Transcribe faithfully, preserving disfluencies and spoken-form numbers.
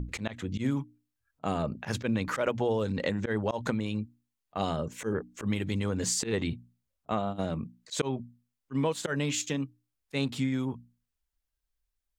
connect with you um, has been incredible and, and very welcoming uh, for, for me to be new in this city. Um, so Remote Start Nation, thank you.